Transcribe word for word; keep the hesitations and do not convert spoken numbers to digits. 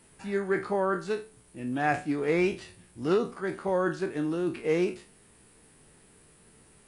Matthew records it in Matthew eight. Luke records it in Luke eight.